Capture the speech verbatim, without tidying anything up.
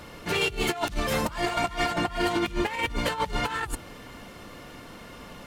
Ballo, ballo, ballo, mi invento un passo.